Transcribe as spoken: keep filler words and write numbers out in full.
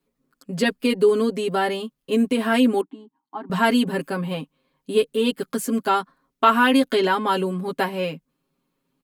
जबकि दोनों दीवारें इंतहाई मोटी और भारी भरकम हैं। ये एक किस्म का पहाड़ी किला मालूम होता है।